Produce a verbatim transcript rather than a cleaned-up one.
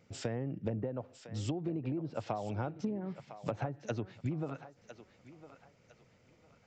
Fällen, wenn der noch so wenig Lebenserfahrung hat, ja. Was heißt, also wie wir